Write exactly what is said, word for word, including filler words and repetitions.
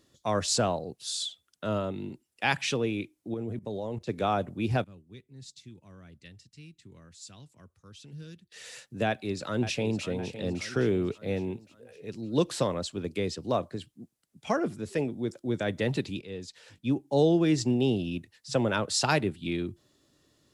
ourselves. Um, actually, when we belong to God, we have a witness to our identity, to ourself, our personhood that is unchanging, that is unchanging and true. And it looks on us with a gaze of love, because part of the thing with, with identity is you always need someone outside of you